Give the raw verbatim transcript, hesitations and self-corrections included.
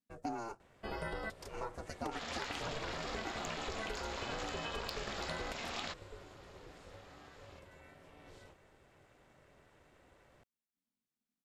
মাথা থেকে অনেক চাপ।